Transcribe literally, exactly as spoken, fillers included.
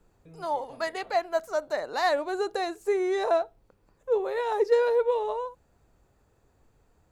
หนูไม่ได้เป็นสเตจแรกหนูเป็นสเตจสี่อะหนูไม่อยากใช่ไหมหมอ